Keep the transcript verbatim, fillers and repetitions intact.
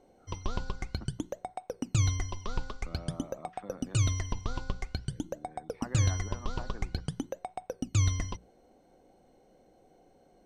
ف... ف... الحاجة يعني بقى مساحة ال...